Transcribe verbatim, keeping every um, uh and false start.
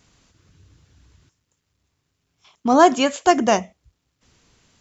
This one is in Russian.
молодец тогда